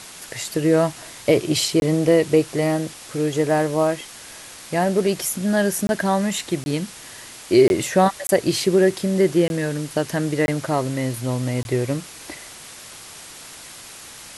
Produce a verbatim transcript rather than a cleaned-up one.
sıkıştırıyor. E, iş yerinde bekleyen projeler var. Yani böyle ikisinin arasında kalmış gibiyim. E, şu an mesela işi bırakayım da diyemiyorum. Zaten bir ayım kaldı mezun olmaya diyorum.